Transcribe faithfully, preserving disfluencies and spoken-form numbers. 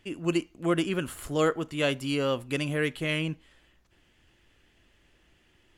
would it, were to even flirt with the idea of getting Harry Kane,